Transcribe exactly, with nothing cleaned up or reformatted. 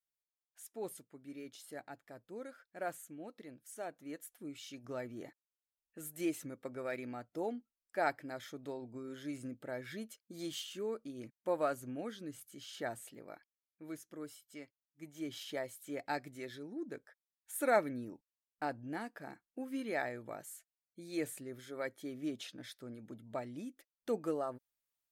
способ уберечься от которых рассмотрен в соответствующей главе. Здесь мы поговорим о том, как нашу долгую жизнь прожить еще и, по возможности, счастливо. Вы спросите, где счастье, а где желудок? Сравнил. Однако, уверяю вас, если в животе вечно что-нибудь болит, то голова